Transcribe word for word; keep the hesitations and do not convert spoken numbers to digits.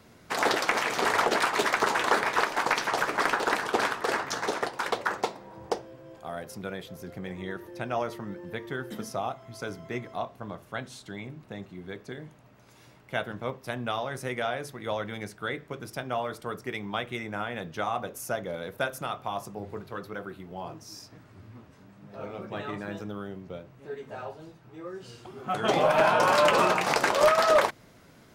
All right, some donations did come in here. ten dollars from Victor Fassat, who says, big up from a French stream. Thank you, Victor. Catherine Pope, ten dollars. Hey guys, what you all are doing is great. Put this ten dollars towards getting Mike eighty-nine a job at Sega. If that's not possible, put it towards whatever he wants. I don't know if Mike eighty-nine's in the room, but... thirty thousand viewers?